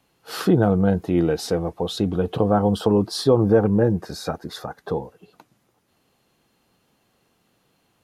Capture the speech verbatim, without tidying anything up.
Finalmente il esseva possibile trovar un solution vermente satisfactori.